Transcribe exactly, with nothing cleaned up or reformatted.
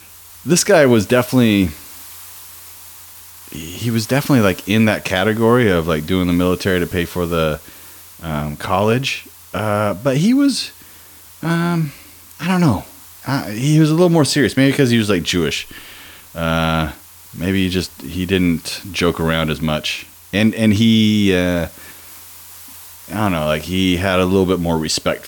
this guy was definitely, he was definitely like in that category of like doing the military to pay for the um, college. Uh, but he was, um, I don't know. Uh, he was a little more serious, maybe because he was like Jewish. Uh, maybe he just, he didn't joke around as much. And, and he, uh, I don't know, like he had a little bit more respect